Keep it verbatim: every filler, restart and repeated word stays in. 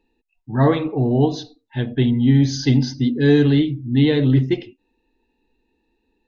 Rowing oars have been used since the early Neolithic.